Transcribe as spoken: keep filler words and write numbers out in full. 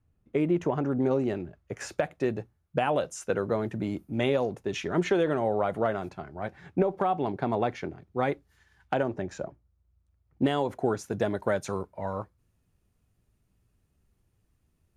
eighty to one hundred million expected ballots that are going to be mailed this year. I'm sure they're going to arrive right on time, right? No problem come election night, right? I don't think so. Now, of course, the Democrats are, are